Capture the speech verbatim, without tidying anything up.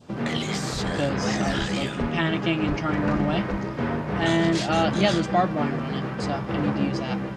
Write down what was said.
because I was like panicking and trying to run away. And uh, yeah, there's barbed wire on it, so I need to use that.